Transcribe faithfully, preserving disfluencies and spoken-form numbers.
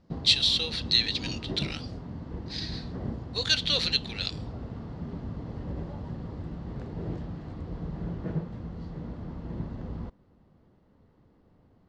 часов девять минут утра. Бокертов или кулям?